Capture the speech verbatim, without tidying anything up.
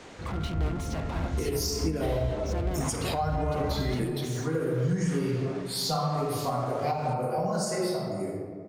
It's, you know, it's a hard one to, to really usually stop the fun to happen, but I want to say something to you.